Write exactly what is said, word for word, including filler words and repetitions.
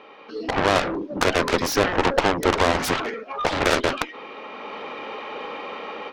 kubagaragariza urukundo rwanjye, kumuraba